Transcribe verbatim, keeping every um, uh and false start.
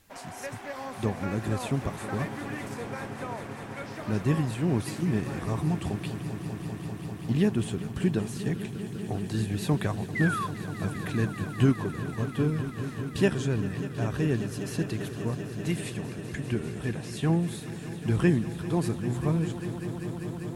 Dans l'agression parfois, la dérision aussi, mais rarement tranquille. Il y a de cela plus d'un siècle, en dix-huit cent quarante-neuf, avec l'aide de deux collaborateurs, Pierre Janet a réalisé cet exploit défiant la pudeur et la science de réunir dans un ouvrage